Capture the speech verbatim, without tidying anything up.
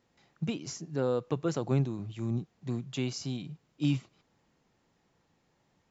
beats the purpose of going to uni to J_C if